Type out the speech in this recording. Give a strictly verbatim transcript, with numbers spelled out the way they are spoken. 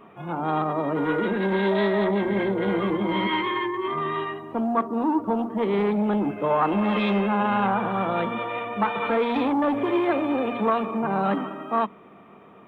สมดคงเพลงมันก่อนดีง่ายบักใส่ในเสียงคลองนา